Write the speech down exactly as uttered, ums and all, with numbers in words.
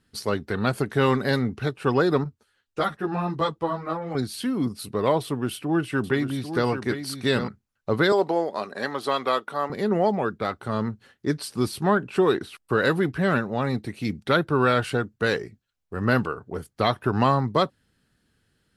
like dimethicone and petrolatum, Doctor Mom Butt Balm not only soothes, but also restores your baby's restores delicate your baby's skin. Del Available on Amazon dot com and Walmart dot com, it's the smart choice for every parent wanting to keep diaper rash at bay. Remember, with Doctor Mom Butt